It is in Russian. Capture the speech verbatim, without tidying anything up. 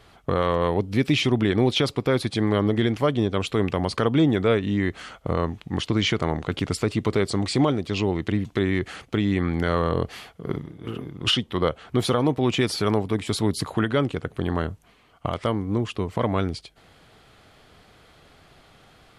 Вот две тысячи рублей. Ну, вот сейчас пытаются этим на Гелендвагене, там, что им там, оскорбление, да, и э, что-то еще там, какие-то статьи пытаются максимально тяжелые при, при, при, э, шить туда. Но все равно, получается, все равно в итоге все сводится к хулиганке, я так понимаю. А там, ну что, формальность.